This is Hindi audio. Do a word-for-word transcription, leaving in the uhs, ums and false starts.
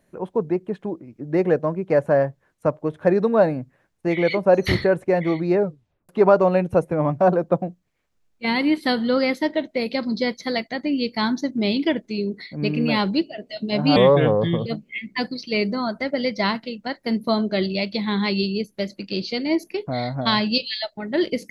उसको देख के स्टू देख लेता हूँ कि कैसा है। सब कुछ खरीदूंगा नहीं, देख लेता हूँ सारी फीचर्स क्या है जो भी है, उसके बाद ऑनलाइन सस्ते में मंगा लेता हूँ। यार ये सब लोग ऐसा करते हैं क्या? मुझे अच्छा लगता था ये काम सिर्फ मैं ही करती हूँ, लेकिन ये न- आप भी करते हो, मैं भी हाँ, ऐसा करती हूँ। जब ऐसा कुछ लेना होता है पहले जाके एक बार कंफर्म कर लिया कि हाँ हाँ ये ये स्पेसिफिकेशन है इसके, हाँ हाँ हाँ। ये वाला मॉडल